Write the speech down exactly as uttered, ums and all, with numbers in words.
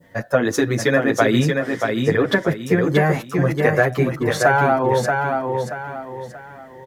a establecer visiones de país, de país. Pero otra cuestión ya es como este ataque cruzado,